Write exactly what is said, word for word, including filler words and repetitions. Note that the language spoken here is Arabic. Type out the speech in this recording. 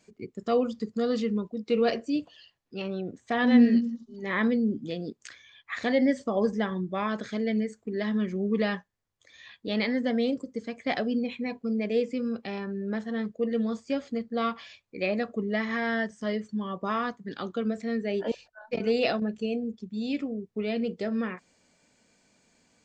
التطور التكنولوجي الموجود دلوقتي يعني فعلا إمم. عامل يعني خلى الناس في عزلة عن بعض، خلى الناس كلها مشغولة. يعني أنا زمان كنت فاكرة أوي إن إحنا كنا لازم آمم، مثلًا كل مصيف نطلع العيلة كلها تصيف مع بعض، بنأجر مثلًا زي أيوه. شاليه أو مكان كبير وكلنا نتجمع